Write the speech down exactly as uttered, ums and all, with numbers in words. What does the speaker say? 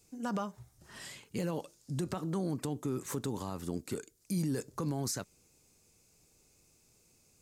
là-bas. Et alors, Depardon, en tant que photographe, donc, il commence à